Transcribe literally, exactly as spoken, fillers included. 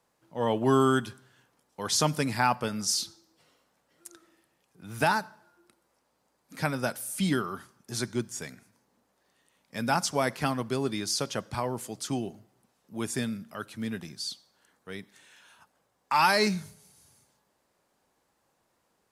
or a word or something happens, that kind of that fear is a good thing. And that's why accountability is such a powerful tool within our communities, right? I